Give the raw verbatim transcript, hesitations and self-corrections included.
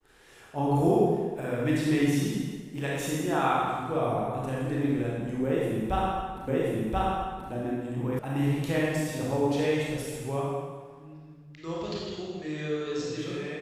En gros, euh, Mehdi Maizi, il a essayé à, à interviewer des mecs de la New Wave, mais pas, Wave, mais pas la même New Wave américaine, style Raw J, je sais pas si tu vois. Non, pas trop trop, mais euh, c'est déjà.